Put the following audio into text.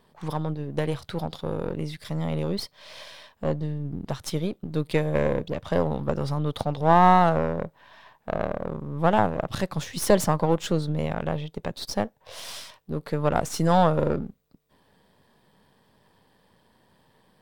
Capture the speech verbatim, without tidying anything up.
coup vraiment de, d'aller-retour entre les Ukrainiens et les Russes, euh, de, d'artillerie. Donc, euh, puis après, on va dans un autre endroit. Euh, euh, voilà. Après, quand je suis seule, c'est encore autre chose. Mais euh, là, j'étais pas toute seule. Donc, euh, voilà. Sinon... Euh,